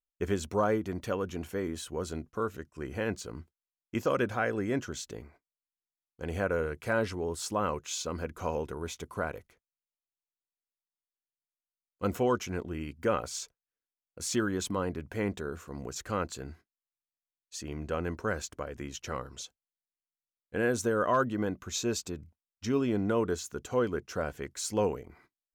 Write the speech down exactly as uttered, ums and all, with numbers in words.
If his bright, intelligent face wasn't perfectly handsome, he thought it highly interesting, and he had a casual slouch some had called aristocratic. Unfortunately, Gus, a serious-minded painter from Wisconsin, seemed unimpressed by these charms. And as their argument persisted, Julian noticed the toilet traffic slowing